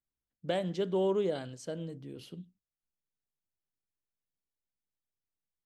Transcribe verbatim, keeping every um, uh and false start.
Bence doğru yani. Sen ne diyorsun?